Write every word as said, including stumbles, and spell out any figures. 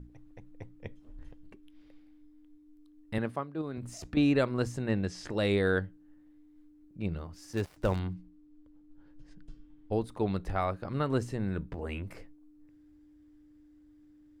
And if I'm doing speed, I'm listening to Slayer, you know, System, old school Metallica. I'm not listening to Blink.